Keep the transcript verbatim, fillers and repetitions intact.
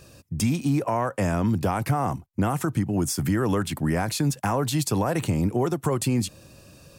D E R M dot com. Not for people with severe allergic reactions, allergies to lidocaine, or the proteins.